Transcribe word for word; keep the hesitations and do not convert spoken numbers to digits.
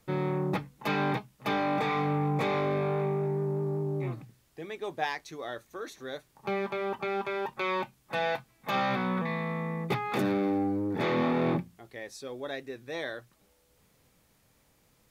Then we go back to our first riff. Okay, so what I did there